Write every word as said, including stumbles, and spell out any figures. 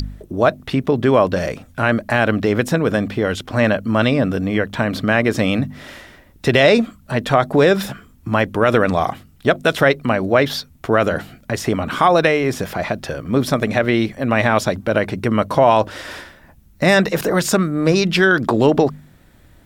What People Do All Day. I'm Adam Davidson with N P R's Planet Money and the New York Times Magazine. Today, I talk with my brother-in-law. Yep, that's right, my wife's brother. I see him on holidays. If I had to move something heavy in my house, I bet I could give him a call. And if there was some major global